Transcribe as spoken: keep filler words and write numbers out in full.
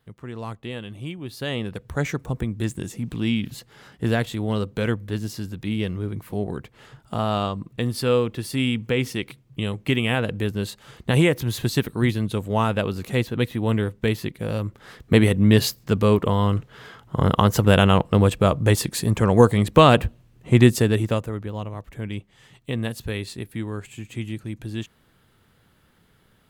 you know, pretty locked in. And he was saying that the pressure pumping business, he believes, is actually one of the better businesses to be in moving forward. Um, and so to see Basic, you know, getting out of that business. Now, he had some specific reasons of why that was the case, but it makes me wonder if Basic um, maybe had missed the boat on, on on some of that. I don't know much about Basic's internal workings, but he did say that he thought there would be a lot of opportunity in that space if you were strategically positioned.